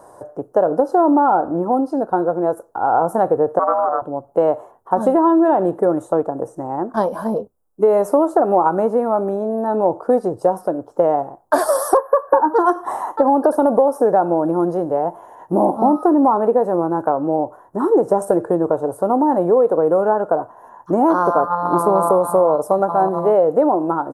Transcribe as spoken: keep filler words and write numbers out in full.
って言ったら、私はまあ日本人の感覚に合わせなきゃ絶対ダメだと思ってはちじはんぐらいに行くようにしといたんですね。はいはい。でそうしたらもうアメ人はみんなもうくじジャストに来てで本当そのボスがもう日本人で、もう本当にもうアメリカ人はなんかもうなんでジャストに来るのかしら、その前の用意とかいろいろあるからねとか、そうそうそうそんな感じで、でもまあ